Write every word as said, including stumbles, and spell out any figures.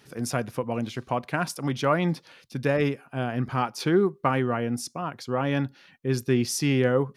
Inside the Football Industry podcast. And we joined today uh, in part two by Ryan Sparks. Ryan is the C E O